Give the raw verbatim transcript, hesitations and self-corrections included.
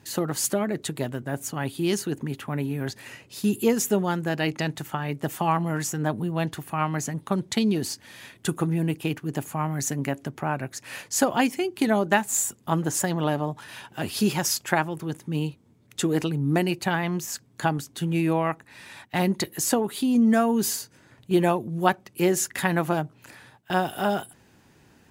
sort of started together. That's why he is with me twenty years. He is the one that identified the farmers and that we went to farmers and continues to communicate with the farmers and get the products. So I think, you know, that's on the same level. Uh, he has traveled with me to Italy many times, comes to New York. And so he knows, you know, what is kind of a, a, a